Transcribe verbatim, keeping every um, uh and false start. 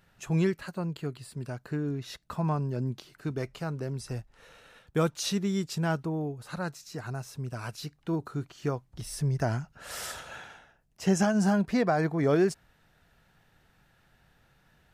종일 타던 기억이 있습니다. 그 시커먼 연기, 그 매캐한 냄새, 며칠이 지나도 사라지지 않았습니다. 아직도 그 기억 있습니다. 재산상 피해 말고 열